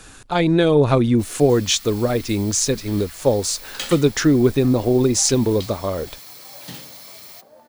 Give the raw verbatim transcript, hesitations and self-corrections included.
I know how you forged the writing, setting the false for the true within the holy symbol of the heart.